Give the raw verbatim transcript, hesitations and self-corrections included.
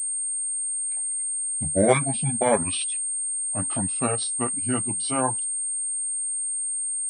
The boy was embarrassed and confessed that he had observed